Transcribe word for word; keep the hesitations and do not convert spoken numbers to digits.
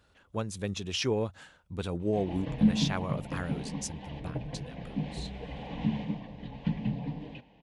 once ventured ashore, but a war whoop and a shower of arrows sent them back to their boats.